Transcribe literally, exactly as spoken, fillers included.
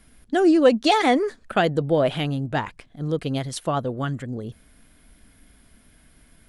"Know you again?" cried the boy, hanging back and looking at his father wonderingly.